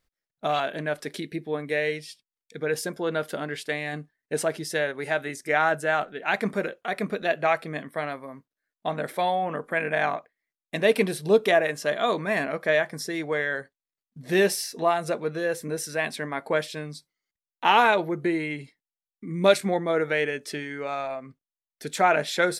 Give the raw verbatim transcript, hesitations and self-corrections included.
uh, enough to keep people engaged, but it's simple enough to understand. It's like you said, we have these guides out. I can put a, I can put that document in front of them on their phone or print it out, and they can just look at it and say, oh man, okay, I can see where this lines up with this, and this is answering my questions. I would be much more motivated to um, to try to show